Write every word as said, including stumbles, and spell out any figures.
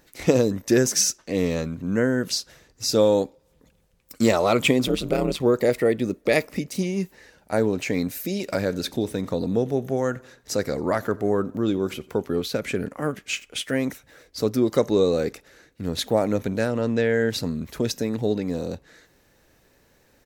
discs and nerves. So yeah, a lot of transverse abdominis work. After I do the back P T, I will train feet. I have this cool thing called a mobile board. It's like a rocker board. Really works with proprioception and arch strength. So I'll do a couple of like, you know, squatting up and down on there, some twisting, holding a